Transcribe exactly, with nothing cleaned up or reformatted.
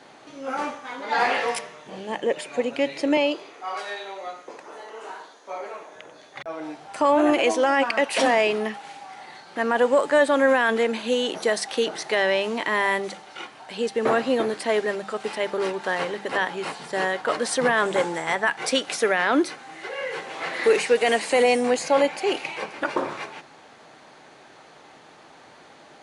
And that looks pretty good to me. Pong is like a train. No matter what goes on around him, he just keeps going, and he's been working on the table and the coffee table all day. Look at that, he's uh, got the surround in there, that teak surround, which we're going to fill in with solid teak.